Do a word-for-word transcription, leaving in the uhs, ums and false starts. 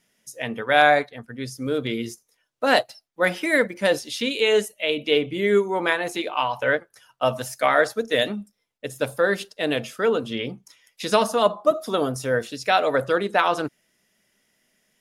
and direct and produce movies. But we're here because she is a debut romantic author of The Scars Within. It's the first in a trilogy. She's also a bookfluencer. She's got over thirty thousand